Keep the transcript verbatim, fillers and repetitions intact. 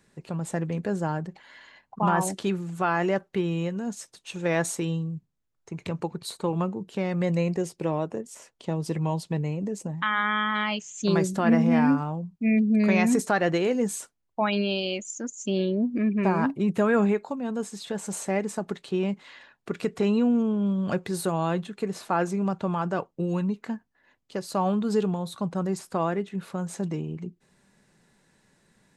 que é uma série bem pesada, mas Qual? que vale a pena se tu tiver assim, tem que ter um pouco de estômago, que é Menendez Brothers, que é os irmãos Menendez, né? Ai, É sim. uma história Uhum, real. Conhece a uhum. história deles? Conheço, sim. Tá, Uhum. então eu recomendo assistir essa série, sabe por quê? Porque tem um episódio que eles fazem uma tomada única, que é só um dos irmãos contando a história de infância dele.